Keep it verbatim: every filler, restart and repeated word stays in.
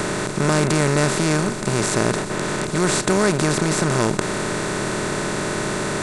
"My dear nephew," he said, "your story gives me some hope.